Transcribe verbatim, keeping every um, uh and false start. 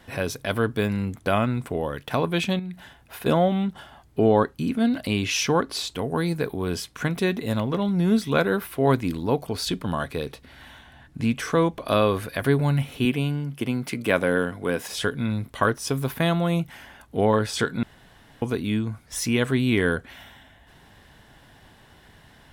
has ever been done for television, film, or even a short story that was printed in a little newsletter for the local supermarket. The trope of everyone hating getting together with certain parts of the family or certain people that you see every year